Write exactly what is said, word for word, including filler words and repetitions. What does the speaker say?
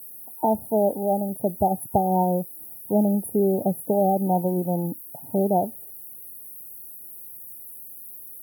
effort running to Best Buy, running to a store I'd never even heard of.